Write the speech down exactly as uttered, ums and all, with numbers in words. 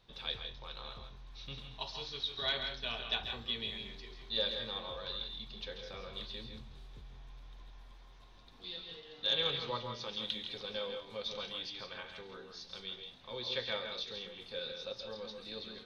Tight, why not? Also subscribe to uh, Dat Pro Gaming on YouTube. Yeah, if you're not already, you can check us out on YouTube. Anyone who's watching this on YouTube, because I know most of my views come afterwards, I mean, always check out the stream because that's where most of the deals are going to